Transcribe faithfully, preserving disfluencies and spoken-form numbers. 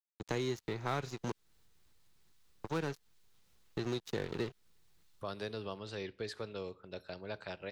ahí despejarse, como afuera, es muy chévere. ¿Para dónde nos vamos a ir pues cuando, cuando acabemos la carrera?